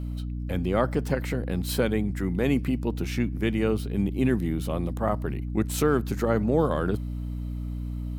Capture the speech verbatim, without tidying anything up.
and the architecture and setting drew many people to shoot videos and interviews on the property, which served to drive more artists